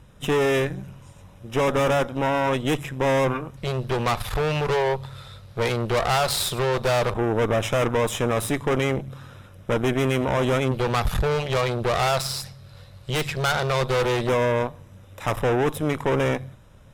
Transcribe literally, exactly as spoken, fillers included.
که جا دارد ما یک بار این دو مفهوم رو و این دو اصل رو در حقوق بشر بازشناسی کنیم و ببینیم آیا این دو مفهوم یا این دو اصل یک معنا داره یا تفاوت میکنه